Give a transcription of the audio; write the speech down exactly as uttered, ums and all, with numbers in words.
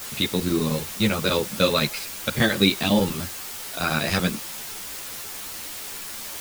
people who will, you know, they'll, they'll like, apparently Elm, uh, haven't,